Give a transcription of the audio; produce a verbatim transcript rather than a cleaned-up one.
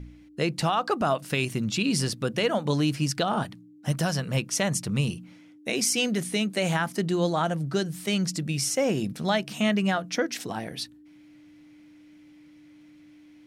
They talk about faith in Jesus, but they don't believe he's God. That doesn't make sense to me. They seem to think they have to do a lot of good things to be saved, like handing out church flyers.